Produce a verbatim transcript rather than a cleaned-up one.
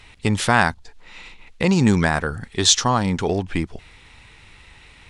In fact, any new matter is trying to old people.